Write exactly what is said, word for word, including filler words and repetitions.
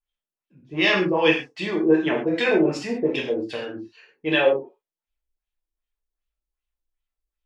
G Ms always do, you know, the good ones do think in those terms. You know,